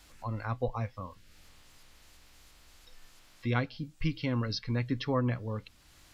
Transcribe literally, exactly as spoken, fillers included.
on an Apple iPhone. The I P camera is connected to our network